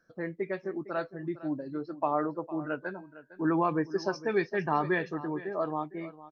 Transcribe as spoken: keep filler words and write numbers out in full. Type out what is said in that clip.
authentic ऐसे Uttarakhandi food है, जो ऐसे पहाड़ों का फूड रहता है ना, वो लोग वहाँ बेचते, सस्ते बेचते हैं, ढाबे हैं छोटे मोटे, और वहाँ के